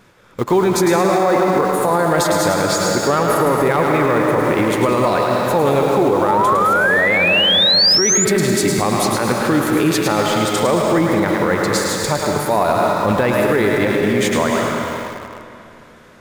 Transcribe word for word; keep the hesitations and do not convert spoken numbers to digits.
According to the Isle of Wight Fire and Rescue Service, the ground floor of the Albany Road property was well alight, following a call around twelve thirty a m. Three contingency pumps and a crew from East Clouds used twelve breathing apparatus to tackle the fire on day three of the F B U strike.